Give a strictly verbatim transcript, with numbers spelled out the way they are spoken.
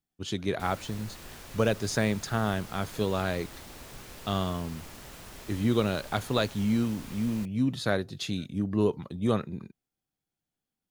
we should get options. But at the same time, I feel like um, if you're gonna, I feel like you you you decided to cheat. You blew up. You